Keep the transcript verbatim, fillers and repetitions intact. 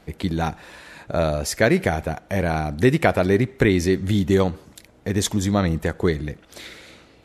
e chi l'ha uh, scaricata era dedicata alle riprese video ed esclusivamente a quelle.